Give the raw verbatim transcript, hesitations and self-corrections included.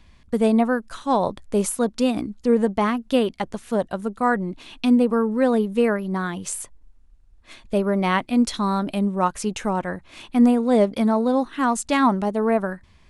But they never called. They slipped in through the back gate at the foot of the garden, and they were really very nice. They were Nat and Tom and Roxy Trotter, and they lived in a little house down by the river.